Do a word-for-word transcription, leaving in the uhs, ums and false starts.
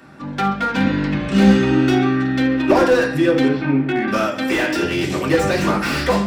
Leute, wir müssen über Werte reden. Und jetzt gleich mal Stopp.